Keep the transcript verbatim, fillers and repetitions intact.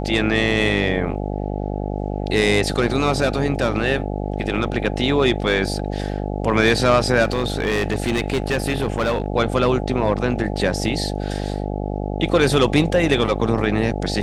tiene... Eh, se conecta a una base de datos de internet que tiene un aplicativo y pues por medio de esa base de datos eh, define qué chasis o fue la, cuál fue la última orden del chasis y con eso lo pinta y le coloca unos rines específicos.